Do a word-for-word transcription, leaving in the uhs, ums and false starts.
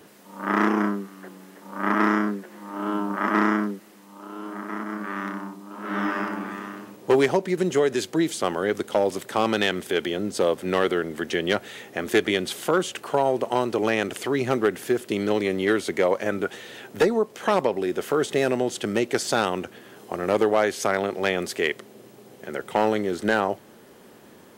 Well, we hope you've enjoyed this brief summary of the calls of common amphibians of Northern Virginia. Amphibians first crawled onto land three hundred fifty million years ago, and they were probably the first animals to make a sound on an otherwise silent landscape. And their calling is now